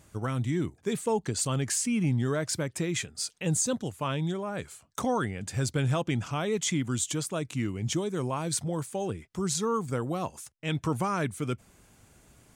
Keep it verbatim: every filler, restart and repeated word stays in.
around you. They focus on exceeding your expectations and simplifying your life. Corient has been helping high achievers just like you enjoy their lives more fully, preserve their wealth, and provide for the